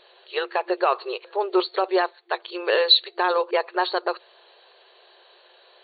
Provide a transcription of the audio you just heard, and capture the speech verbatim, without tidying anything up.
kilka tygodni. Fundusz Zdrowia w takim szpitalu jak nasza to